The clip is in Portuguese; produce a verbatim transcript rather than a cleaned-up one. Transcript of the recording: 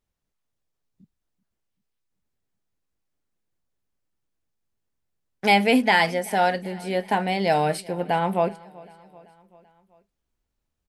É verdade, essa hora do dia tá melhor. Acho que eu vou dar uma volta.